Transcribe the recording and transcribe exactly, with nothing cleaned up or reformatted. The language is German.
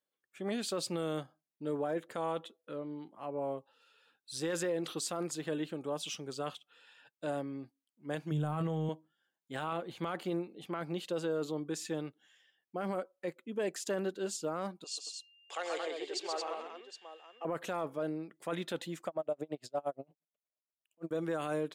Für mich ist das eine, eine Wildcard, ähm, aber sehr, sehr interessant sicherlich. Und du hast es schon gesagt, ähm, Matt Milano, ja, ich mag ihn, ich mag nicht, dass er so ein bisschen manchmal überextended ist, ja, das ist prangere ich ja jedes Mal an. Aber klar, wenn qualitativ kann man da wenig sagen. Und wenn wir halt